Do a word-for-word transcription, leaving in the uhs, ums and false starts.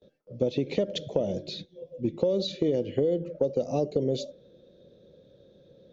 But he kept quiet, because he had heard what the alchemist